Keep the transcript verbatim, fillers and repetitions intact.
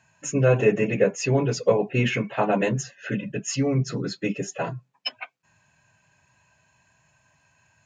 Vorsitzender der Delegation des Europäischen Parlaments für die Beziehungen zu Usbekistan.